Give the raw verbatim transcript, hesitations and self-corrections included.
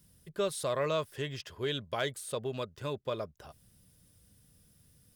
ଏକ ସରଳ fixed wheel bike ସବୁ ମଧ୍ୟ ଉପଲବ୍ଧ ।